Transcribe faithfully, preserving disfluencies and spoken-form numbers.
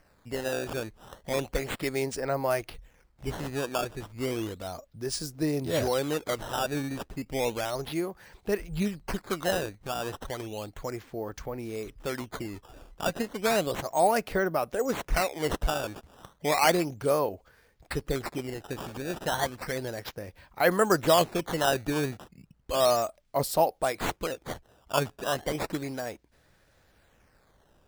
dinners and, and Thanksgivings, and I'm like, this is what life is really about. This is the enjoyment yeah. of having these people around you that you took for granted. God is twenty-one, twenty-four, twenty-eight, thirty-two. I took for granted. All I cared about, there was countless times where I didn't go to Thanksgiving and Christmas because I had to train the next day. I remember John Fitz and I doing uh, assault bike splits on, on Thanksgiving night.